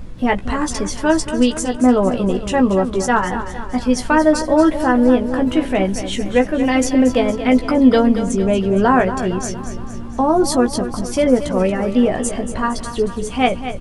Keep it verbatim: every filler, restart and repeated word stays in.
He had passed his first weeks at Mellow in a tremble of desire that his father's old family and country friends should recognize him again and condone his irregularities. All sorts of conciliatory ideas had passed through his head,